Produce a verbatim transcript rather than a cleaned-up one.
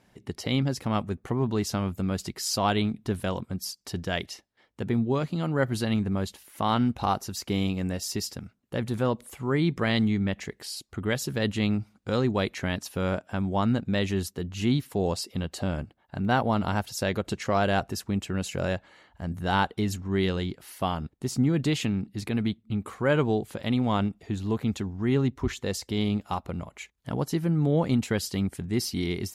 the team has come up with probably some of the most exciting developments to date. They've been working on representing the most fun parts of skiing in their system. They've developed three brand new metrics: progressive edging, early weight transfer, and one that measures the G-force in a turn. And that one, I have to say, I got to try it out this winter in Australia, and that is really fun. This new addition is going to be incredible for anyone who's looking to really push their skiing up a notch. Now, what's even more interesting for this year is